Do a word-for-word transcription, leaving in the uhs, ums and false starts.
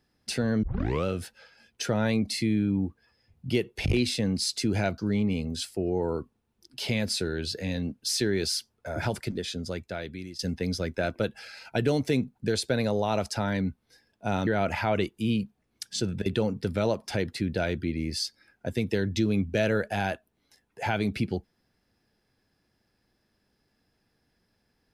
terms of trying to get patients to have screenings for cancers and serious uh, health conditions like diabetes and things like that. But I don't think they're spending a lot of time um, figure out how to eat so that they don't develop type two diabetes. I think they're doing better at having people